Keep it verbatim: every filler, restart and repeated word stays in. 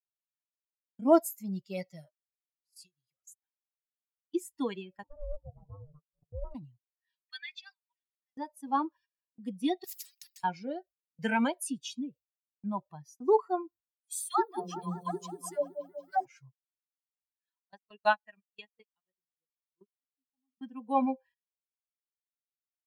Родственники это серьезно. История, которую вы поначалу может казаться вам где-то даже драматичной, но по слухам все должно кончиться хорошо. Поскольку автором пьесы по-другому,